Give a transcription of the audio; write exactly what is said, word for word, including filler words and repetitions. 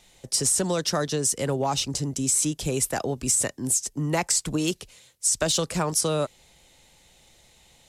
to similar charges in a Washington, D C case that will be sentenced next week. Special counsel